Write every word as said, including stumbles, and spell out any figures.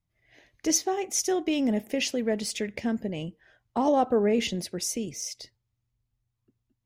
Despite still being an officially registered company, all operations were ceased.